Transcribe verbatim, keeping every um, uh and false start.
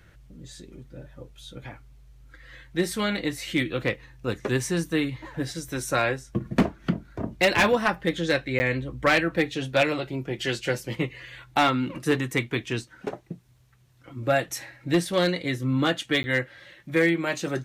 Let me see if that helps. Okay. This one is huge. Okay, look, this is the this is the size. And I will have pictures at the end. Brighter pictures, better looking pictures, trust me. Um, to, to take pictures. But this one is much bigger. Very much of a